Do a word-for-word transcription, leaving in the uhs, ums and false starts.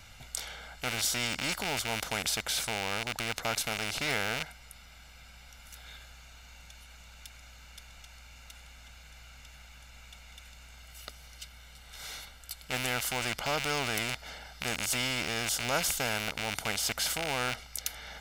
Notice Z equals one point six four would be approximately here. And therefore the probability that Z is less than one point six four